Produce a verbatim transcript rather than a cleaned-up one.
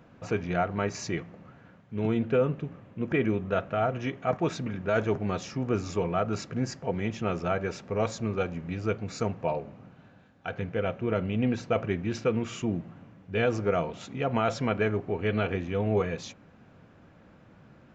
massa de ar mais seco. No entanto, no período da tarde, há possibilidade de algumas chuvas isoladas, principalmente nas áreas próximas à divisa com São Paulo. A temperatura mínima está prevista no sul, dez graus, e a máxima deve ocorrer na região oeste.